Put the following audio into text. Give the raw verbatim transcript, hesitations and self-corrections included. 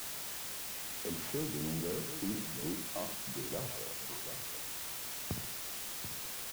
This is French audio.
Elle fait de longueur et de à de largeur.